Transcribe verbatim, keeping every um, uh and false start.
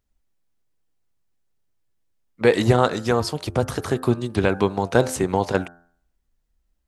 Ben, il y a un, il y a un son qui est pas très très connu de l'album Mental, c'est Mental.